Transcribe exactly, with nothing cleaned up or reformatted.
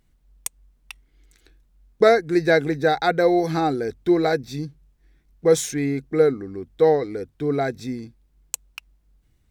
Kpe glidzaglidza aɖewo hã le to la dzi. Kpe sue kple lolotɔ le to la dzi.